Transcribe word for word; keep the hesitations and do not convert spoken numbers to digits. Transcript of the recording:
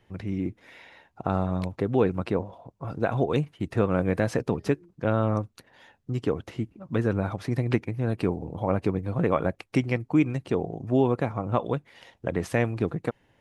thì ờ, cái buổi mà kiểu dạ hội ấy, thì thường là người ta sẽ tổ chức ờ, như kiểu thi bây giờ là học sinh thanh lịch ấy, như là kiểu hoặc là kiểu mình có thể gọi là king and queen ấy, kiểu vua với cả hoàng hậu ấy, là để xem kiểu cái cặp